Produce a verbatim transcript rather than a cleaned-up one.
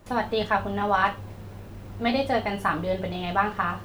สวัสดีค่ะคุณนวัดไม่ได้เจอกันสามเดือนเป็นยังไงบ้างคะ